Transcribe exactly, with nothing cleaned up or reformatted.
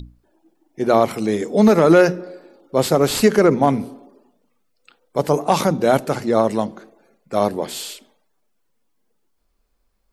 het daar gelê. Onder hulle was daar 'n sekere man, wat al agt en dertig jaar lank daar was.